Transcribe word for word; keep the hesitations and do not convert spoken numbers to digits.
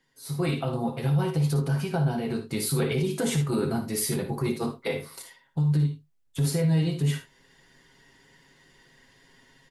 すごい、あの、選ばれた人だけがなれるっていう、すごいエリート職なんですよね、僕にとって。本当に、女性のエリート職